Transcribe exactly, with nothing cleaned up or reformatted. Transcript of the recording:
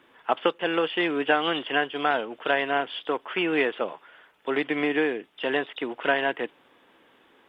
앞서 펠로시 의장은 지난 주말 우크라이나 수도 키이우에서 볼로디미르 젤렌스키 우크라이나 대